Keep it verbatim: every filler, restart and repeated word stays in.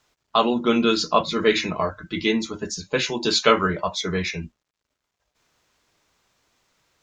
Adelgunda's observation arc begins with its official discovery observation.